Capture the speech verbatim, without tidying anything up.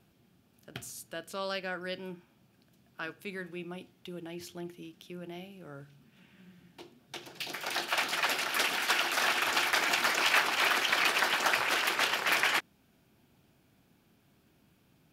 That's, that's all I got written. I figured we might do a nice lengthy Q and A, or...